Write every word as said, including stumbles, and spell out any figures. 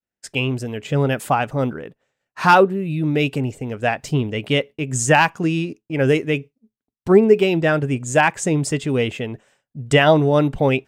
games and they're chilling at five hundred. How do you make anything of that team? They get exactly, you know, they, they bring the game down to the exact same situation, down one point,